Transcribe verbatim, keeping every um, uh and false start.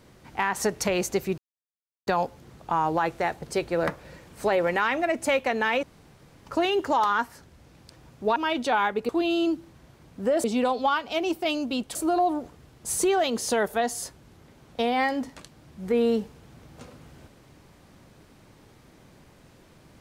acid taste if you don't uh, like that particular flavor. Now I'm going to take a nice clean cloth, wipe my jar, because between this, you don't want anything between this little sealing surface and the